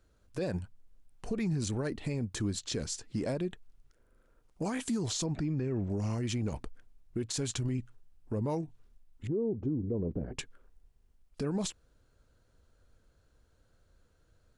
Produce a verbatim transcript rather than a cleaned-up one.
Then, putting his right hand to his chest, he added, "I feel something there rising up. It says to me, 'Rameau, you'll do none of that. There must